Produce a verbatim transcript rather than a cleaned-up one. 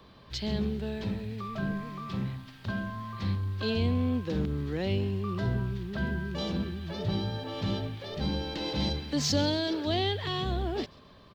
Timber in the rain. The sun went out.